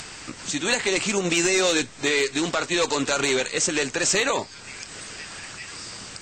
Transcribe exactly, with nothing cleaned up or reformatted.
Si tuvieras que elegir un video de, de, de un partido contra River, ¿es el del tres cero?